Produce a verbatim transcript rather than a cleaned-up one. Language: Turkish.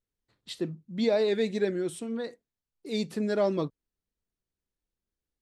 İşte bir ay eve giremiyorsun ve eğitimleri almak